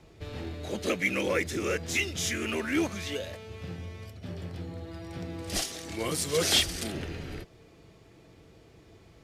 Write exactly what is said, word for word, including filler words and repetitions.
こたびの相手は陣中の呂布じゃ。まずは吉報。